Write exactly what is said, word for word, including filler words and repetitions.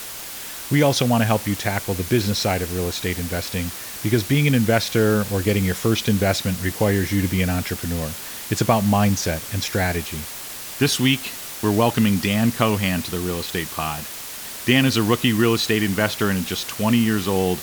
We also want to help you tackle the business side of real estate investing, because being an investor or getting your first investment requires you to be an entrepreneur. It's about mindset and strategy. This week, we're welcoming Dan Cohan to the Real Estate Pod. Dan is a rookie real estate investor and is just twenty years old